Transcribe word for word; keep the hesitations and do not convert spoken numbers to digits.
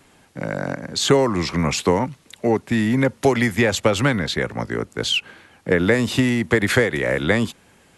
ε, σε όλους γνωστό ότι είναι πολυδιασπασμένες οι αρμοδιότητες. Ελέγχει η περιφέρεια, ελέγχει